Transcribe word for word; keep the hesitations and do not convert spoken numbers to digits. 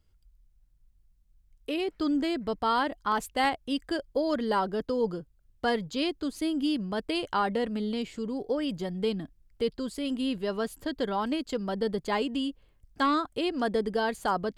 एह् तुं'दे बपार आस्तै इक होर लागत होग, पर जे तुसें गी मते आर्डर मिलने शुरू होई जंदे न ते तुसें गी व्यवस्थत रौह्‌ने च मदद चाहिदी, तां एह् मददगार साबत